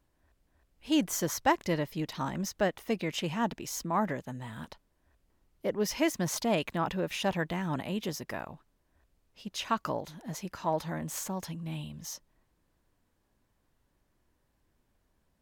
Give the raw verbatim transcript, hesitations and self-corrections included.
He'd suspected a few times, but figured she had to be smarter than that. It was his mistake not to have shut her down ages ago. He chuckled as he called her insulting names.